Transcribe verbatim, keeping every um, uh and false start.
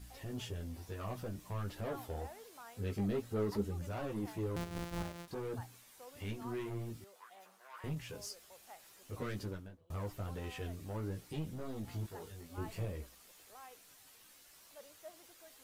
tension, they often aren't helpful. They can make those with anxiety feel good, angry, anxious. According to the Mental Health Foundation, more than eight million people in the U K